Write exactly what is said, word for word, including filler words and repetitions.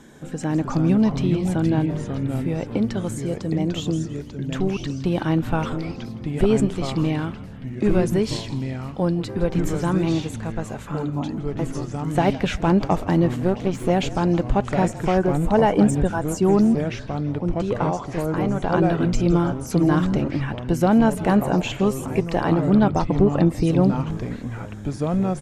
für seine Community, sondern für interessierte Menschen tut, die einfach wesentlich mehr über sich und über die Zusammenhänge des Körpers erfahren wollen. Also seid gespannt auf eine wirklich sehr spannende Podcast-Folge voller Inspirationen und die auch das ein oder andere Thema zum Nachdenken hat. Besonders ganz am Schluss gibt er eine wunderbare Buchempfehlung.